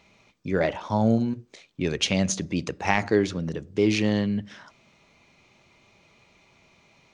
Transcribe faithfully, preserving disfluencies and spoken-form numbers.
You're at home. You have a chance to beat the Packers, win the division.